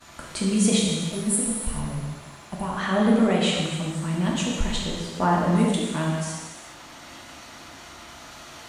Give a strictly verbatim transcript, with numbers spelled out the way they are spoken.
to musicians Elizabeth Powell about how liberation from financial pressures via a move to France